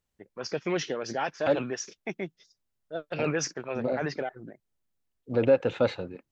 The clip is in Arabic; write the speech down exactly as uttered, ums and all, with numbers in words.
بس كان في مشكله، بس قعدت في حلو. اخر ديسك. اخر ديسك في الفصل، ب- محدش كان عارفني. بداية الفشل دي.